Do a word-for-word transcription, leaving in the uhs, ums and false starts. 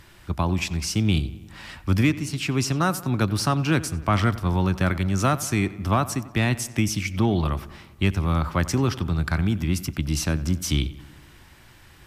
благополучных семей. В две тысячи восемнадцатом году сам Джексон пожертвовал этой организации двадцать пять тысяч долларов, и этого хватило, чтобы накормить двести пятьдесят детей.